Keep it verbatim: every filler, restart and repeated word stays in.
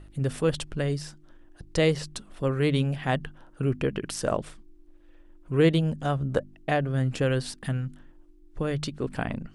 In the first place, a taste for reading had rooted itself. Reading of the adventurous and poetical kind.